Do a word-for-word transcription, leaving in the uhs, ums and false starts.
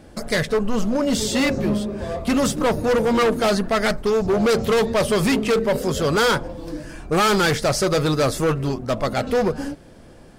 A questão dos municípios que nos procuram, como é o caso de Pacatuba, o metrô que passou vinte anos para funcionar, lá na estação da Vila das Flores do, da Pacatuba,